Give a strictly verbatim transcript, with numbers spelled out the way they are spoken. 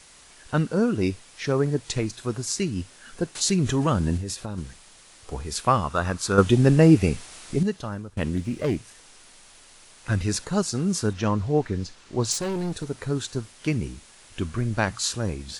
and early showing a taste for the sea that seemed to run in his family, for his father had served in the Navy in the time of Henry the Eighth, and his cousin, Sir John Hawkins, was sailing to the coast of Guinea to bring back slaves